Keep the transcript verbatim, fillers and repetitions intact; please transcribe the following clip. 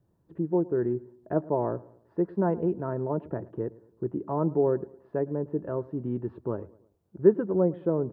P four thirty F R six nine eight nine Launchpad Kit with the onboard segmented L C D display. Visit the link shown